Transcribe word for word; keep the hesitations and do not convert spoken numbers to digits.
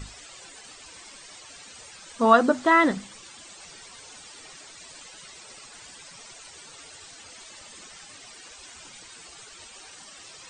الوجبة بتاعنا.